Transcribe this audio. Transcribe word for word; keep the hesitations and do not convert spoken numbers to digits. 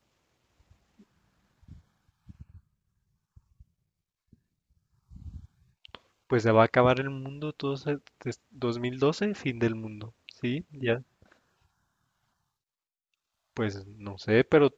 Pues se va a acabar el mundo todo se- des- dos mil doce, fin del mundo. Sí, ya. Pues no sé, pero